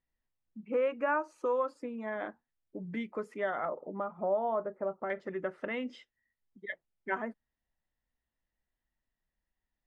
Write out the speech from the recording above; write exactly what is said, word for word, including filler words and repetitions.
regaçou assim a, o bico, assim, a, uma roda, aquela parte ali da frente. E a carro